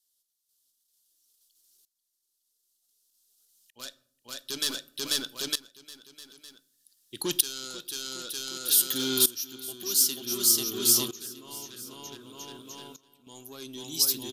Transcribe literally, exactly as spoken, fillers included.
Ouais, ouais, de même, de même, de même, de même, de même, de même. Écoute, euh, écoute, euh, ce que je te propose, c'est de, c'est de, éventuellement, tu m'envoies une liste de